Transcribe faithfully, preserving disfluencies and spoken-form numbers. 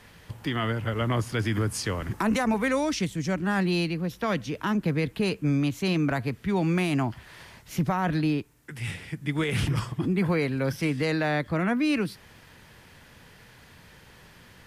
ottima per la nostra situazione. Andiamo veloci sui giornali di quest'oggi, anche perché mi sembra che più o meno si parli di, di quello di quello, sì, del coronavirus.